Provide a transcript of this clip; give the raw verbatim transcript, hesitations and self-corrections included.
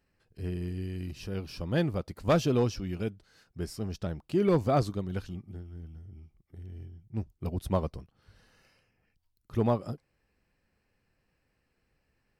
יישאר שמן, והתקווה שלו שהוא ירד ב-עשרים ושתיים קילו, ואז הוא גם ילך ל... נו, לרוץ מרתון. כלומר,